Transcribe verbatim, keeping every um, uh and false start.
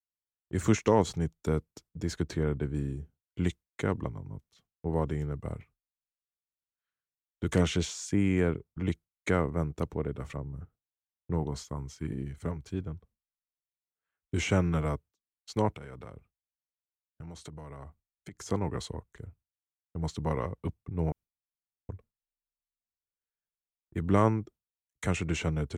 I första avsnittet diskuterade vi lycka bland annat och vad det innebär. Du kanske ser lycka vänta på dig där framme, någonstans i framtiden. Du känner att snart är jag där. Jag måste bara fixa några saker. Jag måste bara uppnå. Ibland kanske du känner ett